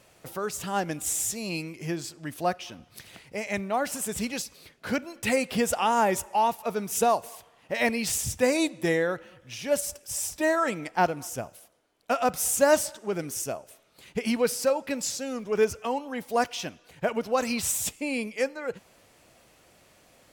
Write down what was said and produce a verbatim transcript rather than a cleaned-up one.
the first time and seeing his reflection. And, and Narcissus, he just couldn't take his eyes off of himself. And he stayed there just staring at himself, uh, obsessed with himself. He was so consumed with his own reflection, uh, with what he's seeing in the